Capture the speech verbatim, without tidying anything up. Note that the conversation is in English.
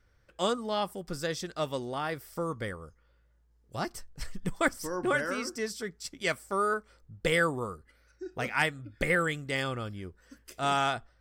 Unlawful possession of a live fur bearer. What? North, fur Northeast bearer? District. Yeah, fur bearer. Like I'm bearing down on you. Uh,